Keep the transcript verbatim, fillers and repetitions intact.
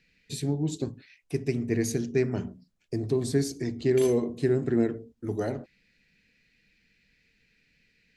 Muchísimo gusto que te interese el tema. Entonces, eh, quiero, quiero en primer lugar